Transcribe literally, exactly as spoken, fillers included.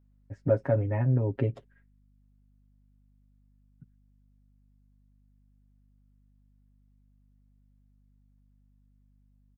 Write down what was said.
¿Vas caminando o qué?